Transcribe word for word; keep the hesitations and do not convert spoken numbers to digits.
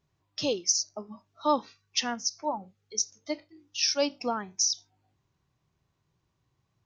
Case of a Hopf transform is detecting straight lines.